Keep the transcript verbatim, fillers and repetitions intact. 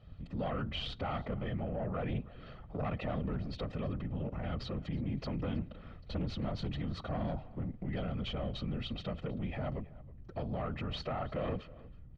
large stock of ammo already, a lot of calibers and stuff that other people don't have. So if you need something, send us a message, give us a call. We, we got it on the shelves, and there's some stuff that we have a, a larger stock of